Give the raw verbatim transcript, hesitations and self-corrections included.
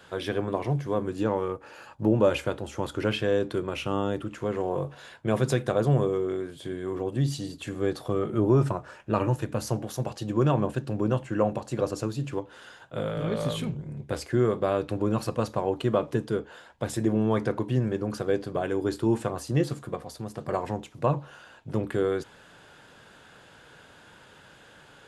à gérer mon argent, tu vois, à me dire, euh, bon, bah, je fais attention à ce que j'achète, euh, machin, et tout, tu vois, genre. euh, Mais en fait, c'est vrai que t'as raison, euh, c'est- aujourd'hui, si tu veux être euh, heureux, enfin, l'argent fait pas cent pour cent partie du bonheur, mais en fait, ton bonheur, tu l'as en partie grâce à ça aussi, tu vois. Oui, c'est Euh, sûr. Parce que, bah, ton bonheur, ça passe par, ok, bah, peut-être euh, passer des bons moments avec ta copine, mais donc, ça va être, bah, aller au resto, faire un ciné, sauf que, bah, forcément, si t'as pas l'argent, tu peux pas. Donc, euh,